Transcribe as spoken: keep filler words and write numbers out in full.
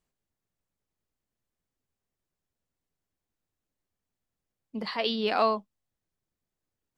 ده حقيقي اه.